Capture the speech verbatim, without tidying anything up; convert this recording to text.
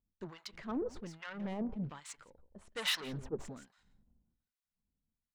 The winter comes when no man can bicycle, especially in Switzerland.